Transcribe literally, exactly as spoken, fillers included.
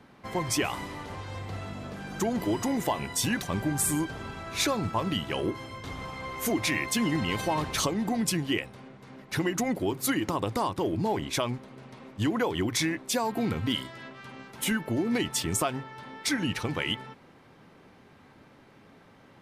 方向。中国中纺集团公司上榜理由：复制经营棉花成功经验，成为中国最大的大豆贸易商，油料油脂加工能力居国内前三，致力成为